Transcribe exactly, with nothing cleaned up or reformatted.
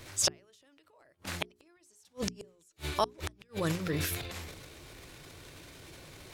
stylish home decor, and irresistible deals, all under one roof.